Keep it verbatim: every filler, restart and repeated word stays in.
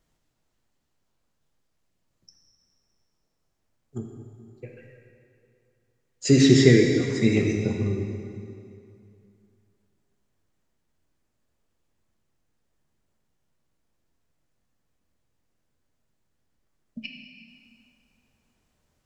Sí, sí, sí, he visto, sí, he visto. Mm.